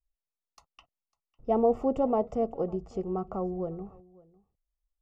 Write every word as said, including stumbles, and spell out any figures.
Yamo futo matek odiechieng' ma kawuono